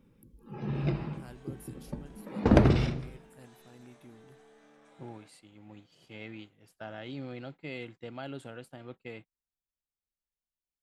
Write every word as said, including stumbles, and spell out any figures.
Albert's instruments were made and finely tuned. Uy, sí, muy heavy estar ahí. Me imagino que el tema de los horarios también, porque